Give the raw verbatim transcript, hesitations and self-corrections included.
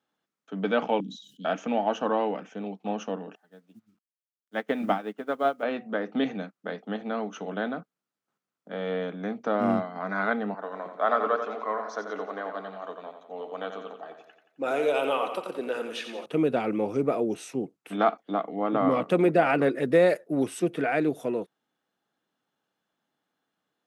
في البداية خالص في ألفين وعشرة وألفين واتناشر والحاجات دي. لكن إمم. بعد كده بقى بقت بقت مهنة، بقت مهنة وشغلانة آآ اللي أنت إمم. أنا هاغني مهرجانات، أنا دلوقتي ممكن أروح أسجل أغنية وأغني مهرجانات وأغنية تضرب عادي. ما هي أنا أعتقد إنها مش معتمدة على الموهبة أو الصوت، لأ، لأ ولا معتمدة على الأداء والصوت العالي وخلاص.